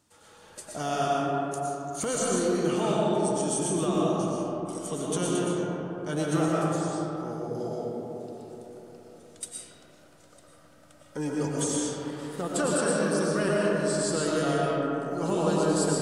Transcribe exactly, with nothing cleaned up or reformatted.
Uh, firstly, the hole is just too large for the turtle, and it drops, and it knocks. Now, turtle is a brand, this is like uh, the hole is